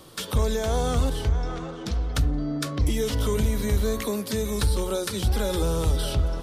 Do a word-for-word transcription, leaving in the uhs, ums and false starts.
Olhar e eu escolhi viver contigo sobre as estrelas.